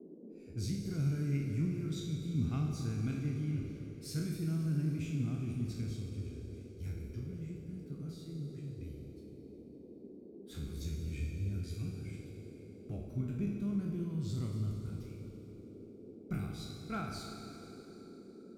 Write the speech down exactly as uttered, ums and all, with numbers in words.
Zítra hraje juniorský tým H C Medvědín semifinále nejvyšší mládežnické soutěže. Jak důležité to asi může být? Samozřejmě, že nějak zvlášť. Pokud by to nebylo zrovna tady. Prásk, prásk.